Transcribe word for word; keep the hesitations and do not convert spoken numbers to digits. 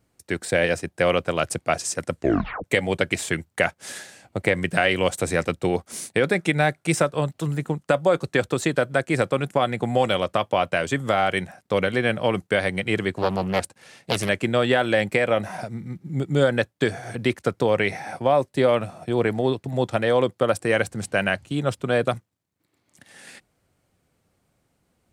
tykseen ja sitten odotella, että se pääsisi sieltä oikein muutakin synkkää. Oikein mitään iloista sieltä tuu. Ja jotenkin nämä kisat on, niin kuin, tämä boikotti johtuu siitä, että nämä kisat on nyt vaan niin kuin monella tapaa täysin väärin. Todellinen olympiahengen irvikuva mun mielestä. Ensinnäkin ne on jälleen kerran myönnetty diktatuurivaltioon. Juuri muut, muuthan ei olympialaisten järjestämistä enää kiinnostuneita.